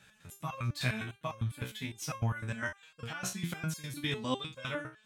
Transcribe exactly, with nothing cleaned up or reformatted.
bottom ten, bottom fifteen, somewhere in there. The pass defense seems to be a little bit better.